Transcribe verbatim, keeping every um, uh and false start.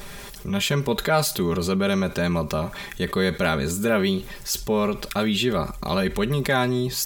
V našem podcastu rozebereme témata, jako je právě zdraví, sport a výživa, ale i podnikání,